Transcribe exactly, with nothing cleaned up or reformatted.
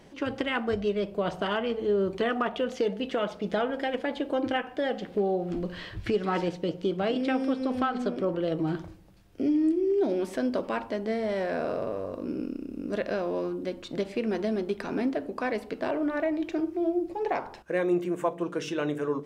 Nici o treabă direct cu asta, are treaba acel serviciu al spitalului care face contractări cu firma respectivă. Aici a fost o falsă problemă. Nu, sunt o parte de, deci de firme de medicamente cu care spitalul nu are niciun contract. Reamintim faptul că și la nivelul